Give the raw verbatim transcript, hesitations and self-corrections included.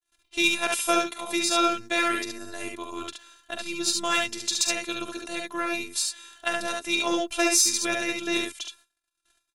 He had folk of his own buried in the neighbourhood, and he was minded to take a look at their graves, and at the old places where they lived.